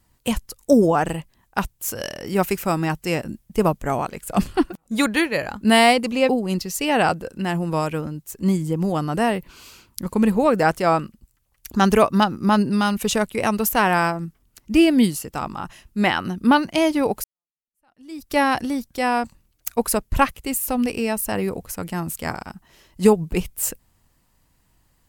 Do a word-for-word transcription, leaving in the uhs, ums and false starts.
ett år att jag fick för mig att det, det var bra liksom. Gjorde du det då? Nej, det blev ointresserad när hon var runt nio månader. Jag kommer ihåg det att jag man, dra, man, man, man försöker ju ändå så här, det är mysigt amma, men man är ju också lika, lika också praktiskt som det är, så är det ju också ganska jobbigt.